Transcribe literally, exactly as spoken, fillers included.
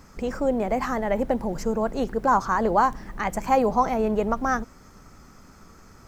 ที่ขึ้นเนี่ยได้ทานอะไรที่เป็นผงชูรสอีกหรือเปล่าคะหรือว่าอาจจะแค่อยู่ห้องแอร์เย็นๆมากๆ